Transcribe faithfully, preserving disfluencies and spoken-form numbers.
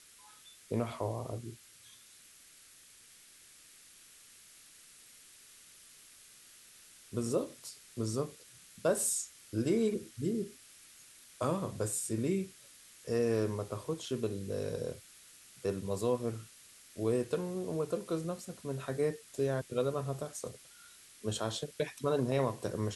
بنحو عربي. بالظبط بالظبط. بس ليه ليه اه بس ليه آه ما تاخدش بال بالمظاهر وتن... وتنقذ نفسك من حاجات يعني غالبا هتحصل، مش عشان في احتمال ان هي ما بت... مش